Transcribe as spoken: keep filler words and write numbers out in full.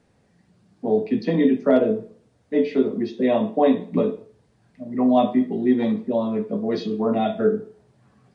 we'll continue to try to make sure that we stay on point, but we don't want people leaving feeling like the voices were not heard.